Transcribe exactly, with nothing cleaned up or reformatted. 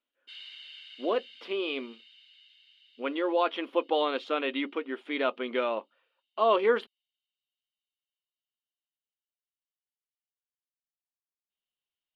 What team, when you're watching football on a Sunday, do you put your feet up and go, oh, here's